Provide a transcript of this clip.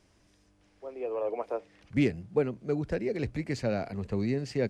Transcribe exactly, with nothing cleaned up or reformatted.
Buen día, Eduardo, ¿cómo estás? Bien, bueno, me gustaría que le expliques a, la, a nuestra audiencia